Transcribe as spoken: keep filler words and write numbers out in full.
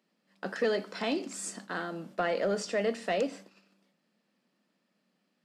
Acrylic Paints um, by Illustrated Faith.